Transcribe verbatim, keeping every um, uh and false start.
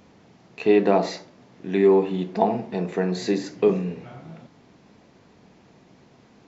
Kay Das Leo Hee Tong and Francis Ng